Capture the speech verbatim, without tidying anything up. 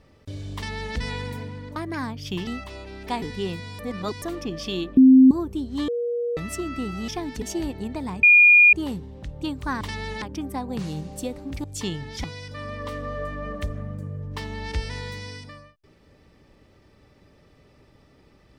阿纳十一，该酒店的某宗旨是服务第一，诚信第一。上感谢您的来电，电话正在为您接通中，请上。